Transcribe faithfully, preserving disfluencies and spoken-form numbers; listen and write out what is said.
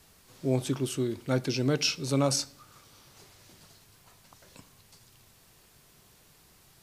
u ovom ciklusu i najteži meč za nas.